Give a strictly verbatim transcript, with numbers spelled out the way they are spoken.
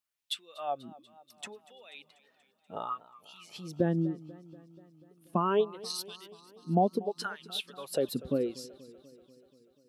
to um to avoid. Uh, he's, he's been fined and suspended multiple times for those types of plays.